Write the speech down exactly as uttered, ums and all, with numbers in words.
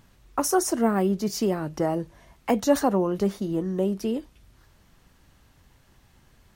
Os oes rhaid i ti adael, edrych ar ôl dy hun, wnei di?